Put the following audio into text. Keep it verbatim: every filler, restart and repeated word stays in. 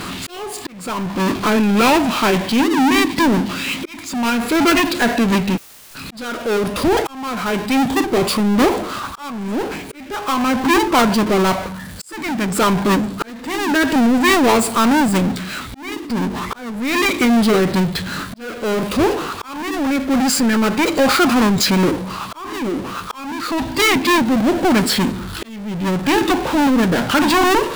First example, I love hiking, me too. It's my favorite activity. যার অর্থ আমার hiking খুব পছন্দ, আমিও, এটা আমার প্রিয় কার্যকলাপ। Second example, I think that movie was amazing. Me too. I really enjoyed it. যার অর্থ আমি মনে করি সিনেমাটি অসাধারণ ছিল, আমিও, আমি সত্যি এটি উপভোগ করেছি। এই ভিডিওটি ততক্ষণ ধরে দেখার জন্য